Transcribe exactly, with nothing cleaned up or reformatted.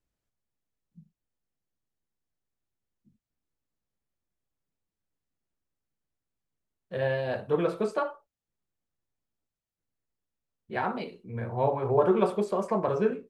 آه دوجلاس كوستا. يا عمي م- هو هو دوجلاس كوستا اصلا برازيلي.